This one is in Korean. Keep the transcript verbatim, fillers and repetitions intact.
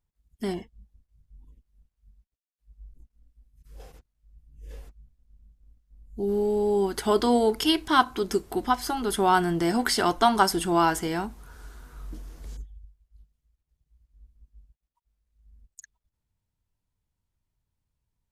네. 오, 저도 케이팝도 듣고 팝송도 좋아하는데 혹시 어떤 가수 좋아하세요?